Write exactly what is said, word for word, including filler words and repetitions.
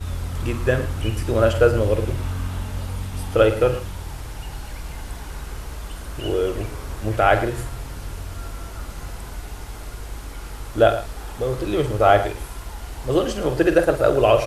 جدا، جنسيته ملهاش لازمه برضه. سترايكر ومتعجرف، لا بالوتيلي مش متعجرف، ما اظنش ان بالوتيلي دخل في اول عشرة.